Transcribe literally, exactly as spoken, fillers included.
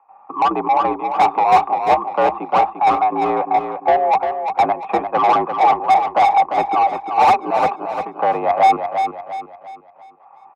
Monday morning, Newcastle Arsenal, one thirty, West Ham Man U at four, and then Tuesday morning, Fulham Leicester at midnight, Everton at two thirty a m